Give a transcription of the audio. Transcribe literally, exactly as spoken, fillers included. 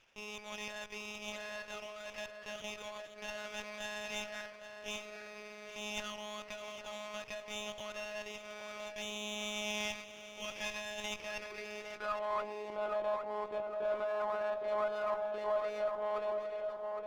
لأبيه آذر أتتخذ أصناما آلهة إني أراك وقومك في ضلال مبين وكذلك نري إبراهيم ملكوت السماوات والأرض وليكون